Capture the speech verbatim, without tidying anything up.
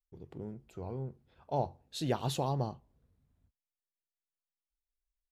我都不用，主要用哦，是牙刷吗？